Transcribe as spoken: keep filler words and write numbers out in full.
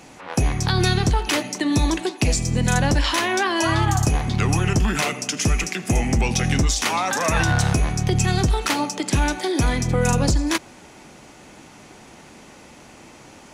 I'll never forget the moment we kissed the night of a high ride. The way that we had to try to keep warm while taking the slide ride. The telephone called, the tar up the line for hours and nights.